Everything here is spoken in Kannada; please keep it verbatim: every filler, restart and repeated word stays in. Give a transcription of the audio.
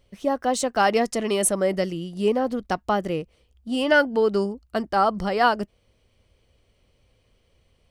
ಬಾಹ್ಯಾಕಾಶ ಕಾರ್ಯಾಚರಣೆಯ ಸಮಯದಲ್ಲಿ ಏನಾದ್ರೂ ತಪ್ಪಾದ್ರೆ ಏನಾಗ್ಬೋದು ಅಂತ ಭಯ ಆಗತ್ತೆ.